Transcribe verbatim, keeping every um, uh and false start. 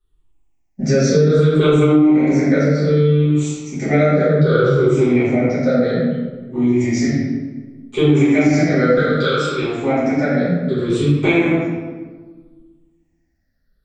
Yo soy, en ese caso, en ese caso soy, si tú me la preguntas, pues soy bien fuerte también, muy difícil. Que en ese caso, si tú me preguntas, soy bien fuerte también, difícil, pero